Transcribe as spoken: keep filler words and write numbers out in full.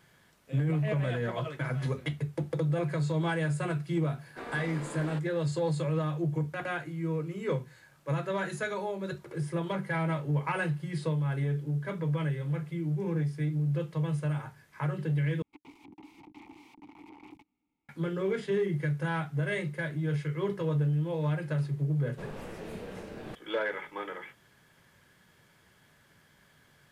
inuu ka maleeyo codka dalka Soomaaliya sanadkiiba ay sanadyada soo socda u kordhaa iyo niyo bal hadaba isaga oo isla markaana uu calankii Soomaaliyeed uu ka babanayo markii ugu horeysay muddo toban sano ah xarunta jamciyadda ma nooga sheegi kartaa dareenka iyo shucuurta wadannimo oo arintaasi kugu beertay bismillaahir rahmaanir rahiim